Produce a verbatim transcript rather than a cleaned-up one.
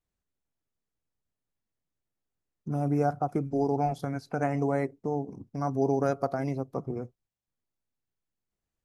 मैं भी यार काफी बोर हो रहा हूँ, सेमेस्टर एंड हुआ है एक तो, इतना बोर हो रहा है पता ही नहीं सकता तुझे।